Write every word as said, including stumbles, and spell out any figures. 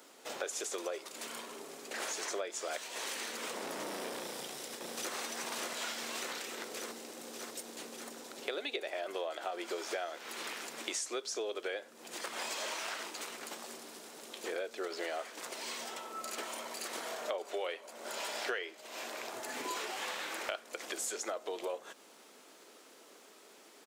That's just a light. It's just a light slack. Okay, let me get a handle on how he goes down. He slips a little bit. Yeah, that throws me off. Oh boy. Great. This does not bode well.